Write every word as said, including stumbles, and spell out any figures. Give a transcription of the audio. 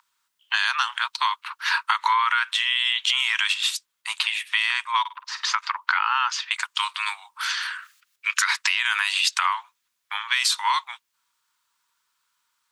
É, não, já topo. Agora de dinheiro, a gente tem que ver logo se precisa trocar, se fica tudo no, em carteira, né, digital. Vamos ver isso logo?